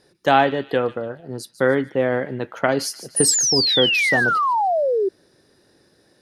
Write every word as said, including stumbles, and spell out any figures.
died at Dover and is buried there in the Christ Episcopal Church Cemetery.